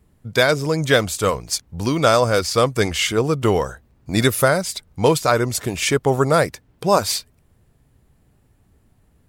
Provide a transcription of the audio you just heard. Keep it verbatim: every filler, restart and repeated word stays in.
Dazzling gemstones. Blue Nile has something she'll adore. Need it fast? Most items can ship overnight. Plus,